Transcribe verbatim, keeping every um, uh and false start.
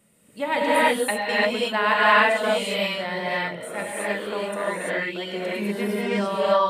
Yeah, just I think with that changing and sexual culture, like it didn't feel